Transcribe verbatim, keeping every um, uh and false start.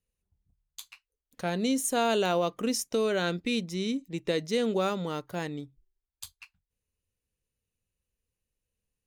Kanisa la Wakristo la Mpiji litajengwa mwakani.